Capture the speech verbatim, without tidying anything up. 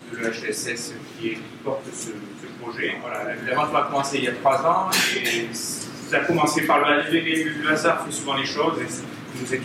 de l'H S S qui, est, qui porte ce, ce projet. Voilà, évidemment, ça a commencé il y a trois ans et ça a commencé par le, le, le hasard fait souvent les choses. Et nous